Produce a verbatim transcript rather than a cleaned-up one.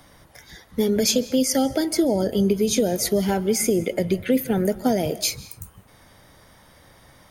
Membership is open to all individuals who have received a degree from the college.